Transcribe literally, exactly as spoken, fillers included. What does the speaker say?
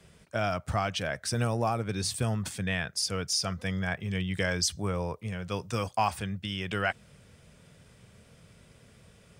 uh, projects? I know a lot of it is film finance, so it's something that, you know, you guys will, you know, they'll, they'll often be a direct